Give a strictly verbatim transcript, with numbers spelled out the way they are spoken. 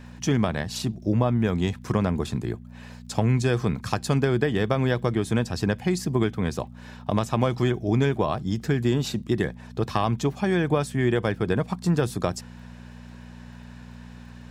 일주일 만에 십오만 명이 불어난 것인데요. 정재훈 가천대 의대 예방의학과 교수는 자신의 페이스북을 통해서 아마 삼월 구일 오늘과 이틀 뒤인 십일일 또 다음 주 화요일과 수요일에 발표되는 확진자 수가